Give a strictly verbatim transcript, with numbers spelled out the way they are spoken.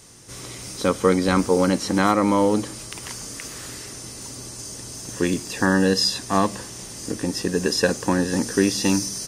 So for example, when it's in auto mode, if we turn this up, you can see that the set point is increasing.